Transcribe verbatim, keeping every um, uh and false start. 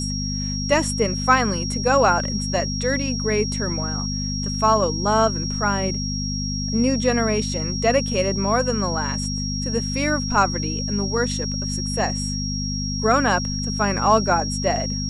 destined finally to go out into that dirty gray turmoil, to follow love and pride. A new generation dedicated more than the last to the fear of poverty and the worship of success. Grown up to find all gods dead,